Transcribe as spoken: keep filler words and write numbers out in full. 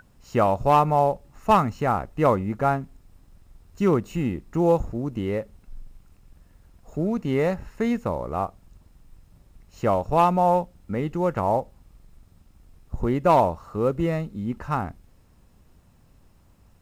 小花猫放下钓鱼竿，就去捉蝴蝶。蝴蝶飞走了，小花猫没捉着。回到河边一看，